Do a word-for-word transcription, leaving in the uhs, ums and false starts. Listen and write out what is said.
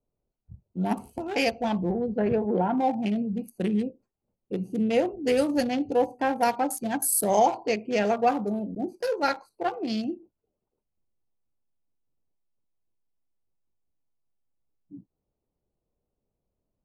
Uma saia com a blusa, e eu lá morrendo de frio. Eu disse, meu Deus, eu nem trouxe casaco assim. A sorte é que ela guardou alguns casacos para mim.